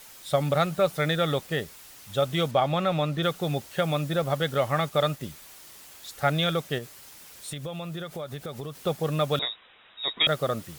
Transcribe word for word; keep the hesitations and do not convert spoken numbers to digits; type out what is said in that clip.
ସମ୍ଭ୍ରାନ୍ତ ଶ୍ରେଣୀର ଲୋକେ ଯଦିଓ ବାମନ ମନ୍ଦିରକୁ ମୁଖ୍ୟ ମନ୍ଦିର ଭାବେ ଗ୍ରହଣ କରନ୍ତି, ସ୍ଥାନୀୟ ଲୋକେ ଶିବ ମନ୍ଦିରକୁ ଅଧିକ ଗୁରୁତ୍ୱପୂର୍ଣ୍ଣ ବୋଲି କରନ୍ତି।